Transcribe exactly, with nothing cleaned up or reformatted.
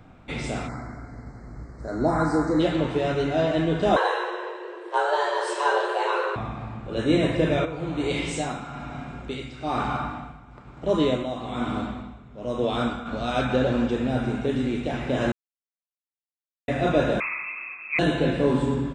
إحسان. فالله عز وجل يأمر في هذه الآية أن نتابع هؤلاء أصحاب الكرام والذين اتبعوهم بإحسان بإتقان رضي الله عنهم ورضوا عنه وأعد لهم جنات تجري تحتها أبدا. ذلك الفوز